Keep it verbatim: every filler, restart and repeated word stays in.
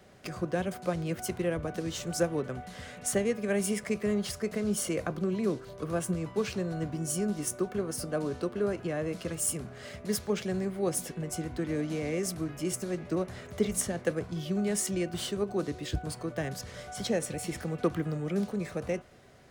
ударов по нефтеперерабатывающим заводам. Совет Евразийской экономической комиссии обнулил ввозные пошлины на бензин, дизтопливо, судовое топливо и авиакеросин. Беспошлинный ввоз на территорию ЕАЭС будет действовать до тридцатого июня следующего года, пишет Moscow Times. Сейчас российскому топливному рынку не хватает